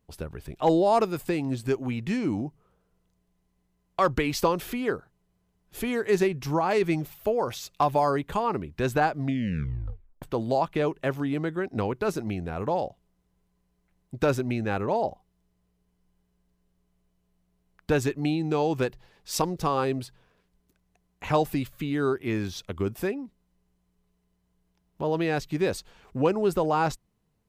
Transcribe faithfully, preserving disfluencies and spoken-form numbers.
almost everything. A lot of the things that we do are based on fear. Fear is a driving force of our economy. Does that mean we have to lock out every immigrant? No, it doesn't mean that at all. It doesn't mean that at all. Does it mean, though, that sometimes healthy fear is a good thing? Well, let me ask you this. When was the last